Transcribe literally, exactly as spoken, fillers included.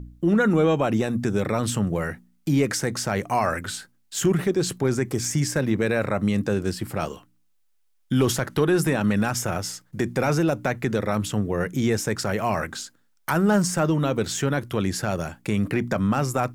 Una nueva variante de ransomware, E X X I Args, surge después de que CISA libera herramienta de descifrado. Los actores de amenazas detrás del ataque de ransomware E X X I Args han lanzado una versión actualizada que encripta más datos